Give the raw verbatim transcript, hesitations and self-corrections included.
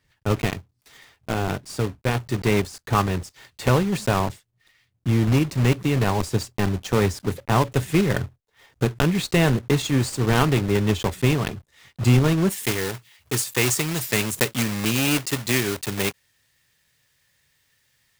Okay. Uh, so back to Dave's comments. Tell yourself you need to make the analysis and the choice without the fear, but understand the issues surrounding the initial feeling. Dealing with fear is facing the things that you need to do to make